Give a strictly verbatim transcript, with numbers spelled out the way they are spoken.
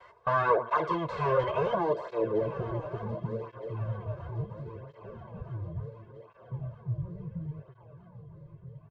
uh, wanting to and able to work with